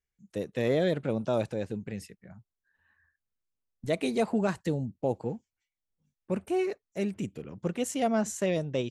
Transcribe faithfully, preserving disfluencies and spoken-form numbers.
te, te debe haber preguntado esto desde un principio. Ya que ya jugaste un poco, ¿por qué el título? ¿Por qué se llama Seven Days